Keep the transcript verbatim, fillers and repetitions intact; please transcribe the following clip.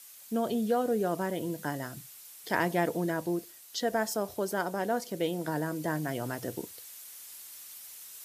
نوعی یار و یاور این قلم که اگر او نبود چه بسا خزعبلات که به این قلم در نیامده بود.